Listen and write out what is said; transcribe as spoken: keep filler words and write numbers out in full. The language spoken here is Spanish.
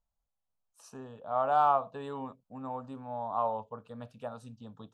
Sí, ahora te digo un- uno último a vos, porque me estoy quedando sin tiempo y